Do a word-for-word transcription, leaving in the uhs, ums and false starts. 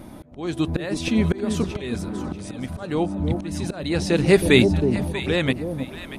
Depois do teste veio a surpresa. O exame falhou e precisaria ser refeito. O problema é